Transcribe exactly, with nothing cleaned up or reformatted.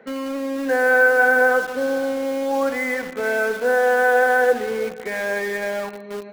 الناقور فذلك يوم